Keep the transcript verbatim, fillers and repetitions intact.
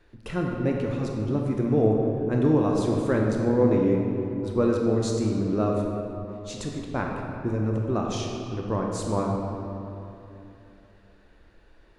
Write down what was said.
can but make your husband love you the more, and all us, your friends, more honour you, as well as more esteem and love. She took it back with another blush and a bright smile.